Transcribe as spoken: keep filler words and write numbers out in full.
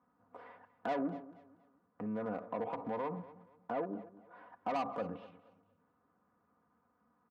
او ان انا اروح اتمرن او العب بادل.